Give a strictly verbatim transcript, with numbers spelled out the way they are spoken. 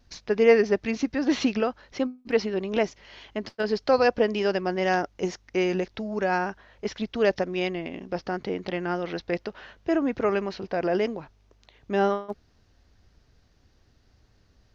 te diré, desde principios de siglo, siempre ha sido en inglés. Entonces, todo he aprendido de manera, es- eh, lectura, escritura también, eh, bastante entrenado al respecto, pero mi problema es soltar la lengua. Me ha dado